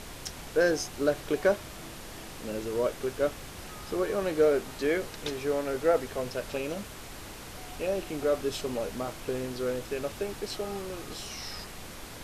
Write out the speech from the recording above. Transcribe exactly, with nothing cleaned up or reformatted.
there's left clicker and there's a right clicker. So what you want to go do is you want to grab your contact cleaner. Yeah, you can grab this from like Map Cleans or anything. I think this one